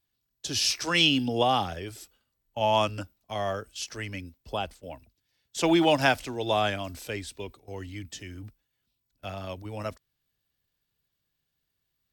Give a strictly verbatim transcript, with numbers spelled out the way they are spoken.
to stream live on our streaming platform. So we won't have to rely on Facebook or YouTube. Uh, we won't have to